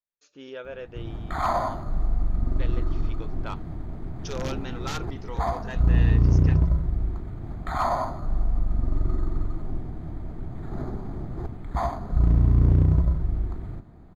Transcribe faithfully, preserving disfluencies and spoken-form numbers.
potresti avere dei, delle difficoltà. Cioè, o almeno l'arbitro potrebbe fischiarti.